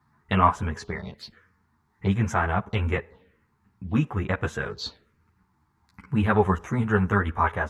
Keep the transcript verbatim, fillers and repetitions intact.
an awesome experience. And you can sign up and get weekly episodes. We have over three hundred thirty podcasts